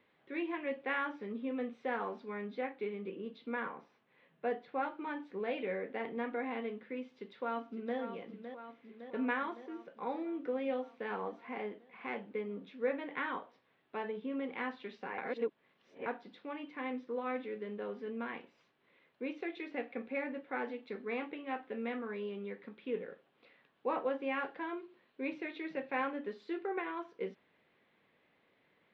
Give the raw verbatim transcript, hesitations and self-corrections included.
three hundred thousand human cells were injected into each mouse, but twelve months later that number had increased to twelve million. The mouse's own glial cells had, had been driven out by the human astrocytes, up to twenty times larger than those in mice. Researchers have compared the project to ramping up the memory in your computer. What was the outcome? Researchers have found that the super mouse is